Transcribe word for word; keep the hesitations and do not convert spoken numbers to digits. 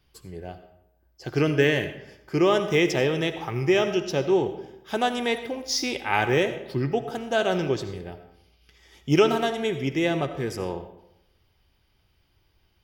없습니다. 자, 그런데 그러한 대자연의 광대함조차도 하나님의 통치 아래 굴복한다라는 것입니다. 이런 하나님의 위대함 앞에서